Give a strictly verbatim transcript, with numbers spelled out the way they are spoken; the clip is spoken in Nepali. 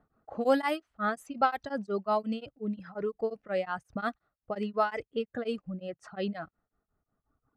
खोलाई फाँसीबाट जोगाउने उनीहरूको प्रयासमा परिवार एक्लै हुने छैन।